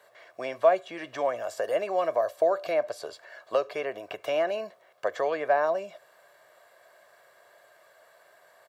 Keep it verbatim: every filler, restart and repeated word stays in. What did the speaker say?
We invite you to join us at any one of our four campuses located in Kittanning, Petrolia Valley,